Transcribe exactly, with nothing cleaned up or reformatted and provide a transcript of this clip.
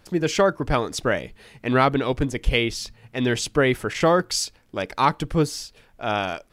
me the shark repellent spray. And Robin opens a case, and there's spray for sharks, like octopus, uh,